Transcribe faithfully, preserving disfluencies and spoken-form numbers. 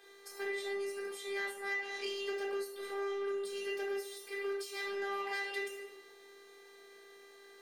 Słyszę niezbyt przyjazne i do tego stworzą ludzi, do tego wszystkiego ciemno.